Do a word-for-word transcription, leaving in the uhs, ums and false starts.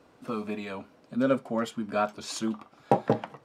faux video. And then of course we've got the soup.